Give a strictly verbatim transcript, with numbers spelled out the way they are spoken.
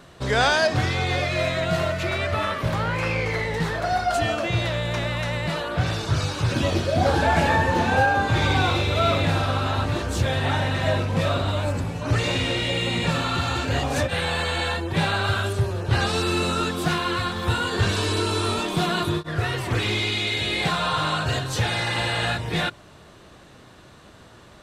Guys. We'll keep on fighting till the end. We are the champions. We are the champions. No time for losers, 'cause we are the champions.